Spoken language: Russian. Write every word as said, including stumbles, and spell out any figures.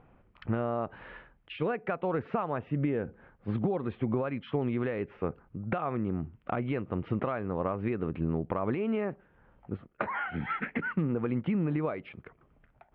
Человек, который сам о себе с гордостью говорит, что он является давним агентом Центрального разведывательного управления, Валентин Наливайченко.